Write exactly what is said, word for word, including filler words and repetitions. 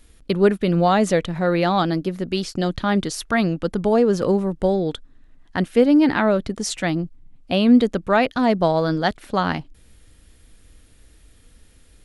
It would have been wiser to hurry on and give the beast no time to spring, but the boy was overbold, and fitting an arrow to the string, aimed at the bright eyeball and let fly.